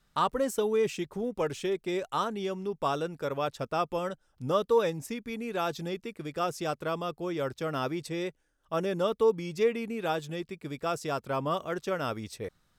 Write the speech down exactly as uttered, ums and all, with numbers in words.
આપણે સૌએ શીખવું પડશે કે આ નિયમનું પાલન કરવા છતાં પણ ન તો એનસીપીની રાજનૈતિક વિકાસયાત્રામાં કોઈ અડચણ આવી છે અને ન તો બીજેડીની રાજનૈતિક વિકાસયાત્રામાં અડચણ આવી છે.